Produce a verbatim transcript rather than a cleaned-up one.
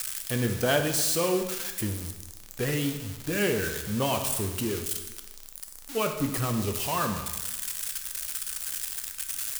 And if that is so, if they dare not forgive, what becomes of Harmon?